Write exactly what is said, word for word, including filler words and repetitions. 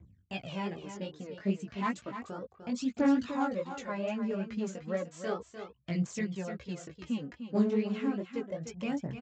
Aunt Hannah was making a crazy patchwork quilt, and she frowned hard at a triangular piece of red silk and circular piece of pink, wondering how to fit them together.